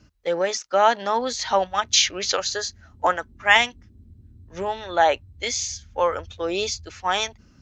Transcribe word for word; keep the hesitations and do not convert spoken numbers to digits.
They waste God knows how much resources on a prank room like this for employees to find